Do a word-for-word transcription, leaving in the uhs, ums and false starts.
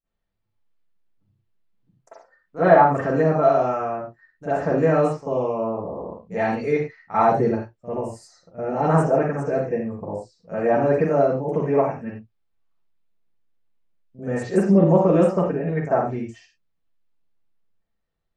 لا يا عم خليها بقى. لا خليها يا اسطى. يعني ايه عادلة خلاص. انا أنا هسألك انا سؤال تاني وخلاص، يعني انا كده النقطة دي راحت مني. ماشي، اسم البطل يا اسطى في الانمي بتاع بليتش.